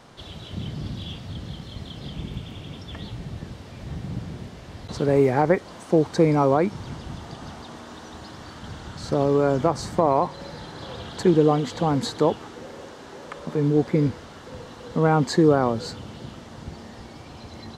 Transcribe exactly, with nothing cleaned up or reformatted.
So there you have it, fourteen oh eight. So uh, thus far, to the lunchtime stop, I've been walking around two hours.